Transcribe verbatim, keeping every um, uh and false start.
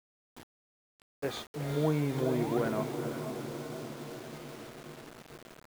Es muy muy bueno.